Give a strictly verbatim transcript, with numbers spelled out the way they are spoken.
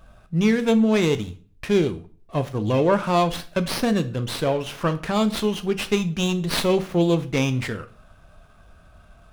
Near the moiety, too, of the lower house absented themselves from councils which they deemed so full of danger.